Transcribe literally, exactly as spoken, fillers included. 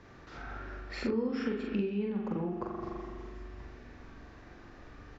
слушать ирину круг